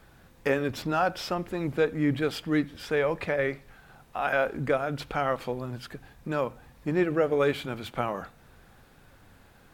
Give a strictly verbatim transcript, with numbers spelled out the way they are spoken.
And it's not something that you just read, say, okay, I, uh, God's powerful and it's good. No, you need a revelation of his power.